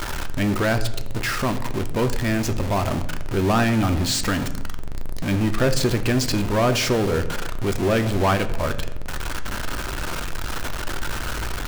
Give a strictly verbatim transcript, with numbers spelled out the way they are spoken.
and grasped the trunk with both hands at the bottom, relying on his strength. And he pressed it against his broad shoulder with legs wide apart.